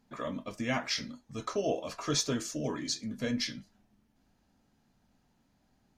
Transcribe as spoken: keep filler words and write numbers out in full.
Diagram of the action, the core of Cristofori's invention.